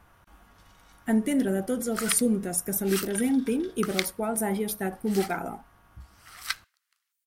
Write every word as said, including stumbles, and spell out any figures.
Entendre de tots els assumptes que se li presentin i per als quals hagi estat convocada.